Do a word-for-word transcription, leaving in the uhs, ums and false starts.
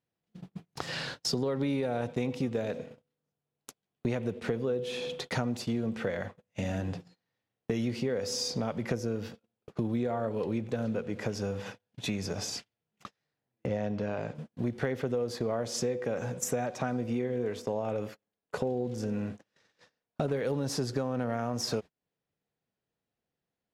So Lord, we uh, thank you that we have the privilege to come to you in prayer, and that you hear us, not because of who we are or what we've done, but because of Jesus. And uh, we pray for those who are sick. Uh, it's that time of year. There's a lot of colds and other illnesses going around. So